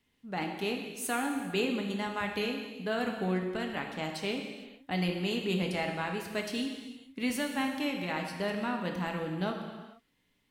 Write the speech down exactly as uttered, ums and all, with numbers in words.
બેંકે સળંગ બે મહિના માટે દર હોલ્ડ પર રાખ્યા છે અને મે બે હજાર બાવીસ પછી રિઝર્વ બેંકે વ્યાજ દરમાં વધારો ન